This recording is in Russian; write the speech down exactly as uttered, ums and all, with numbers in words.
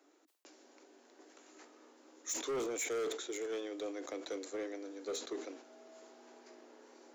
что означает к сожалению данный контент временно недоступен